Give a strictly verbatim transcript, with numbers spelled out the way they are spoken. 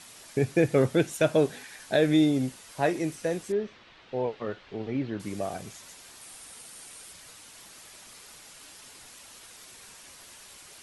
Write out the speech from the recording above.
So, I mean, heightened senses or laser beam eyes.